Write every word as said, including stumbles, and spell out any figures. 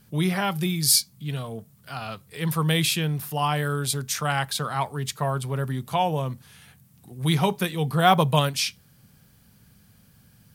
we have these, you know, uh, information flyers or tracks or outreach cards, whatever you call them. We hope that you'll grab a bunch